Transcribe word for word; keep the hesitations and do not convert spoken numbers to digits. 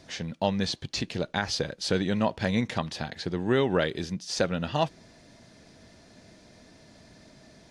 on this particular asset so that you're not paying income tax. So the real rate isn't seven and a half.